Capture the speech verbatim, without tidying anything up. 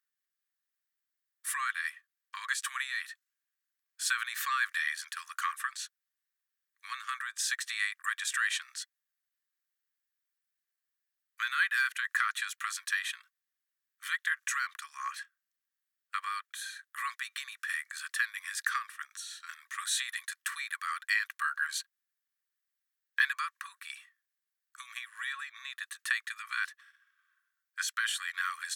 Friday, August twenty-eighth. seventy-five days until the conference. one hundred sixty-eight registrations. The night after Katya's presentation, Victor dreamt a lot. About grumpy guinea pigs attending his conference and proceeding to tweet about ant burgers. And about Pookie, whom he really needed to take to the vet, especially now his